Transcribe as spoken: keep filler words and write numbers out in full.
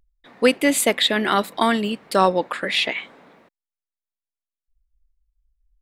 with this section of only double crochet.